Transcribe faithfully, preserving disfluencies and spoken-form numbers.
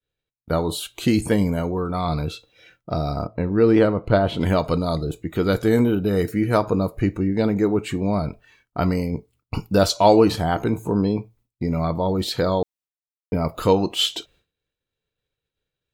That was key thing, that word honest. Uh, and really have a passion to helping others, because at the end of the day, if you help enough people, you're going to get what you want. I mean, that's always happened for me. You know, I've always helped, you know, I've coached,